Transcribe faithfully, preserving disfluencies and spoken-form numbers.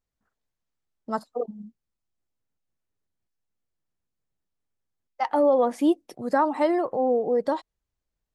مطحون. لا هو بسيط وطعمه حلو و- وتحفة.